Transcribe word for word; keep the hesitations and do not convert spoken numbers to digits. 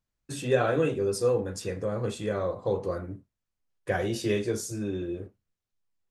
需要，因为有的时候我们前端会需要后端改一些，就是